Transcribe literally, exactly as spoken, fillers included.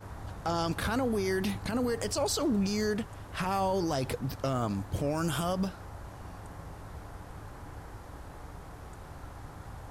Um, kind of weird. Kind of weird. It's also weird how, like, um, Pornhub